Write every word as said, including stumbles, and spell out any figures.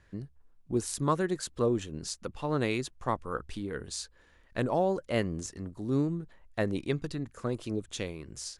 With smothered explosions, the Polonaise proper appears, and all ends in gloom and the impotent clanking of chains.